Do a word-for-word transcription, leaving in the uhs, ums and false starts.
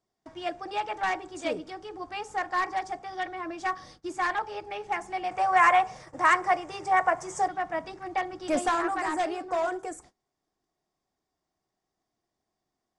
पुनिया के द्वारा भी की जाएगी, क्योंकि भूपेश सरकार जो है छत्तीसगढ़ में हमेशा किसानों के हित में ही फैसले लेते हुए आ रहे। धान खरीदी जो है पच्चीस सौ रुपए प्रति क्विंटल में की गई। किसानों के जरिए कौन किस